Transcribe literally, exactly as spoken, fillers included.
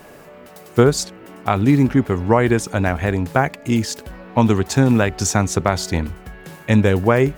First, our leading group of riders are now heading back east on the return leg to San Sebastian. In their way,